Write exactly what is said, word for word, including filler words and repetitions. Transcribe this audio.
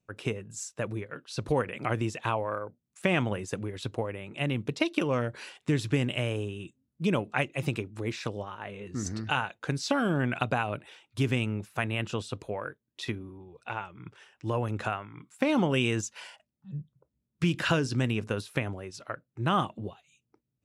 kids that we are supporting? Are these our families that we are supporting? And in particular, there's been a, you know, I, I think a racialized mm-hmm. uh, concern about giving financial support to um, low-income families because many of those families are not white.